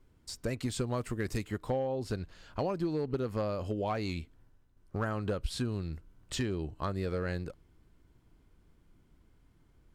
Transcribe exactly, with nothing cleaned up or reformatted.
Thank you so much. We're going to take your calls, and I want to do a little bit of a Hawaii roundup soon, too, on the other end.